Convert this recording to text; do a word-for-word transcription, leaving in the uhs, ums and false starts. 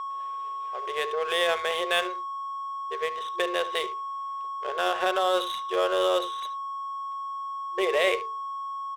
Obligatorier med hinanden. Det er virkelig spændende at se. Men når han har også gjort noget også set af.